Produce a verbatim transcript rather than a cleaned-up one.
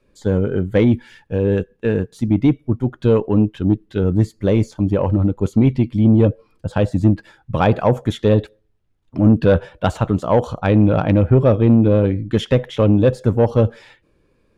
Whey äh, äh, C B D-Produkte und mit äh, This Place haben sie auch noch eine Kosmetiklinie. Das heißt, sie sind breit aufgestellt. Und äh, das hat uns auch ein, eine Hörerin äh, gesteckt schon letzte Woche.